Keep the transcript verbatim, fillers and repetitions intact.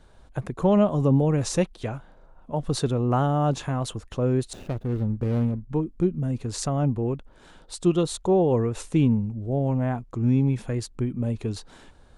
At the corner of the Moresecchia, opposite a large house with closed shutters and bearing a boot- bootmaker's signboard, stood a score of thin, worn-out, gloomy-faced bootmakers